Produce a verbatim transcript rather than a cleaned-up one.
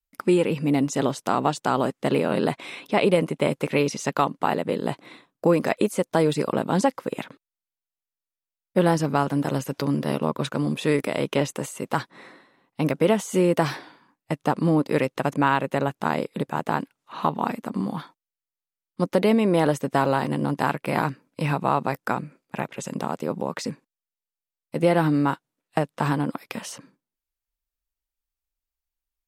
queer-ihminen selostaa vasta-aloittelijoille ja identiteettikriisissä kamppaileville, kuinka itse tajusi olevansa queer. Yleensä vältän tällaista tunteilua, koska mun psyyke ei kestä sitä, enkä pidä siitä, että muut yrittävät määritellä tai ylipäätään havaita mua. Mutta Demin mielestä tällainen on tärkeää ihan vaan vaikka representaation vuoksi. Ja tiedähän mä, että hän on oikeassa.